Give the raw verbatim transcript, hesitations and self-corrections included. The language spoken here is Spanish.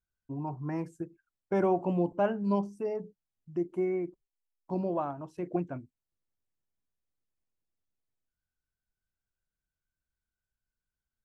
unos meses, pero como tal no sé de qué, cómo va, no sé, cuéntame.